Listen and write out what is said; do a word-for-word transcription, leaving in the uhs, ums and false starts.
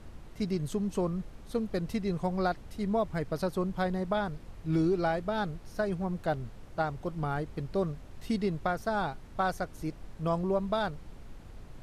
ที่ดินชุมชนซึ่งเป็นที่ดินของรัฐที่มอบให้ประชาชนภายในบ้านหรือหลายบ้านใช้ร่วมกันตามกฎหมายเป็นต้นที่ดินป่าซ่าป่าศักดิ์สิทธิ์หนองรวมบ้าน